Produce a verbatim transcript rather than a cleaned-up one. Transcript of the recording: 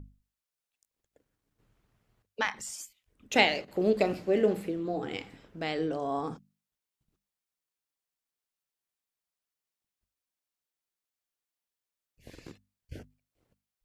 Ma s- cioè, comunque anche quello è un filmone, bello.